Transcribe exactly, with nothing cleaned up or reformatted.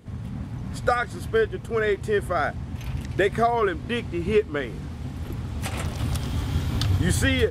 Stock suspension twenty-eight ten five. They call him Dick the Hitman. You see it?